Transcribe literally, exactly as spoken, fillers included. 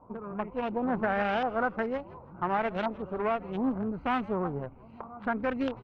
मक्के मदीने से आया है, गलत है ये। हमारे धर्म की शुरुआत यहीं हिंदुस्तान से हुई है। शंकर जी